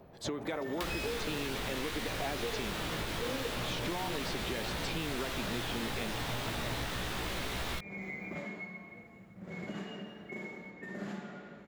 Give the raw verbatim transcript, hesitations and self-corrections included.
So we've got to work as a team and look at that as a team. Strongly suggest team recognition and